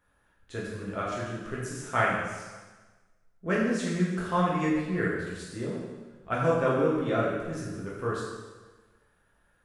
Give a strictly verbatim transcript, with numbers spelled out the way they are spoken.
Gentlemen usher to Prince's Highness. When does your new comedy appear, Mister Steele? I hope thou wilt be out of prison for the first